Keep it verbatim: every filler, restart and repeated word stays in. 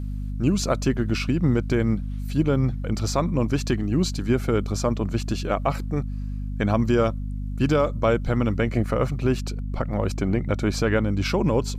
Newsartikel geschrieben mit den vielen interessanten und wichtigen News, die wir für interessant und wichtig erachten. Den haben wir wieder bei Permanent Banking veröffentlicht. Packen wir euch den Link natürlich sehr gerne in die Shownotes.